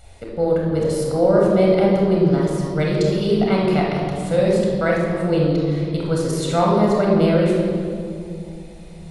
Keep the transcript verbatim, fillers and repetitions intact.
Board with a score of men at the windlass, ready to heave anchor at the first breath of wind. It was as strong as when Mary